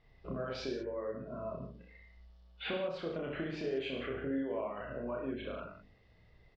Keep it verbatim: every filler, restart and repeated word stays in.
mercy, Lord. Um, fill us with an appreciation for who you are and what you've done.